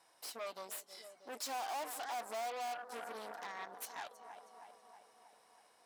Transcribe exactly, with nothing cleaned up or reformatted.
traders, which are of a rarer breeding and type.